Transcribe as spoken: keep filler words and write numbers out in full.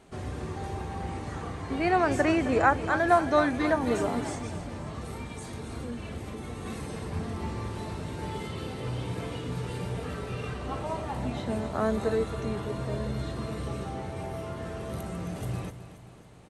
Hindi naman three D. At ano lang, Dolby lang, di ba? Android T V pa rin siya.